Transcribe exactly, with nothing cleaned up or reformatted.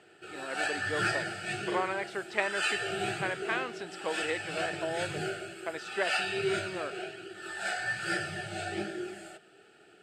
you know, everybody jokes like, put on an extra ten or fifteen kind of pounds since COVID hit because I'm at home and kind of stress eating or